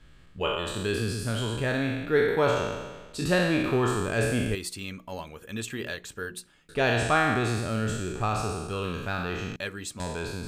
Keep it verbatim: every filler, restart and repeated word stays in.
What is the Business Essentials Academy? Great question. It's a ten-week course with the S B PACE team, along with industry experts, guide aspiring business owners through the process of building the foundation of every small business